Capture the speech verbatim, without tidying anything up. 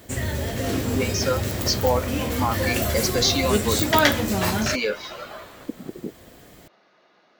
makes a spot marking, especially on wood. C F